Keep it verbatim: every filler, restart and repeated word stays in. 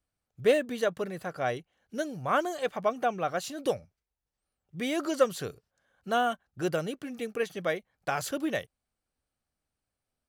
बे बिजाबफोरनि थाखाय नों मानो एफाबां दाम लागासिनो दं? बेयो गोजामसो ना गोदानै प्रिन्टिं प्रेसनिफ्राय दासो फैनाय?